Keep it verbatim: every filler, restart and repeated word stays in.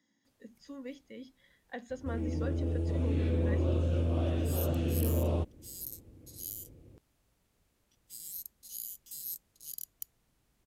ist zu wichtig, als dass man sich solche Verzögerungen leistet.